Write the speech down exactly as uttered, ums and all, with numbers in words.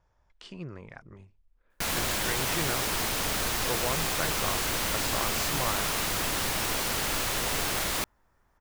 keenly at me. And strange enough, for once I thought I saw a smile.